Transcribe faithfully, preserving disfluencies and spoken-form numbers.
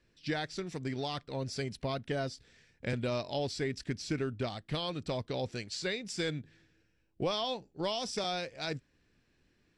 Jackson from the Locked On Saints podcast and uh, all saints considered dot com to talk all things Saints. And, well, Ross, I, I